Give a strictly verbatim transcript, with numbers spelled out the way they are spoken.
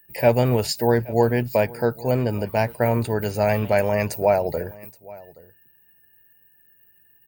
Coven was storyboarded by Kirkland and the backgrounds were designed by Lance Wilder.